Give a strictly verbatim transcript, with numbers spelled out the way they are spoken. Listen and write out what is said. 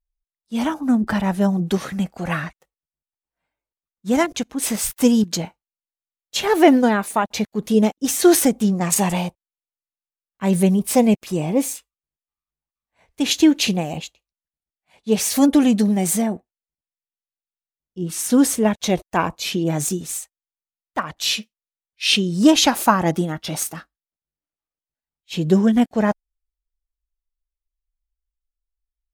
Era un om care avea un duh necurat. El a început să strige: ce avem noi a face cu tine, Iisuse din Nazaret? Ai venit să ne pierzi? Te știu cine ești. Ești Sfântul lui Dumnezeu. Iisus l-a certat și i-a zis: taci și ieși afară din acesta. Și duhul necurat